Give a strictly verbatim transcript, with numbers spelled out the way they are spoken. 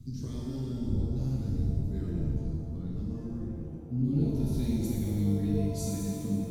travel and whatnot, I'm very uncomfortable. I'm not worried about it. One of the things that got me really excited from the